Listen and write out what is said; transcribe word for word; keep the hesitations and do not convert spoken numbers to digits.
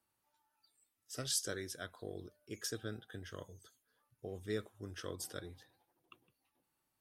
Such studies are called excipient-controlled or vehicle-controlled studies.